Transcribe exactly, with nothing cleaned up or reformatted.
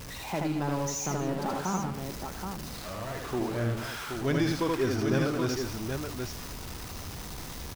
heavy metal summit dot com. All right, cool. And Wendy's book is Limitless.